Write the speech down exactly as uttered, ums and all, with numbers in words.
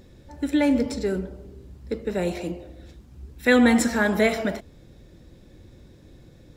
de vreemde te doen, dit beweging. Veel mensen gaan weg met